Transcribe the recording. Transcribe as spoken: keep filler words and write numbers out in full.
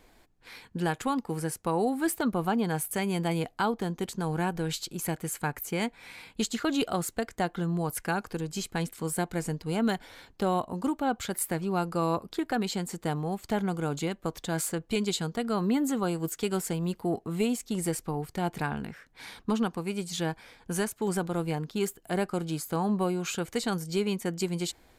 Dla członków zespołu występowanie na scenie daje autentyczną radość i satysfakcję. Jeśli chodzi o spektakl Młocka, który dziś Państwu zaprezentujemy, to grupa przedstawiła go kilka miesięcy temu w Tarnogrodzie podczas pięćdziesiątego Międzywojewódzkiego Sejmiku Wiejskich Zespołów Teatralnych. Można powiedzieć, że zespół Zaborowianki jest rekordzistą, bo już w tysiąc dziewięćset dziewięćdziesiątym